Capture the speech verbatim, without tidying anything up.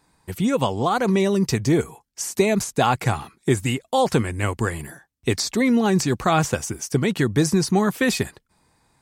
If you have a lot of mailing to do, Stamps dot com is the ultimate no-brainer. It streamlines your processes to make your business more efficient.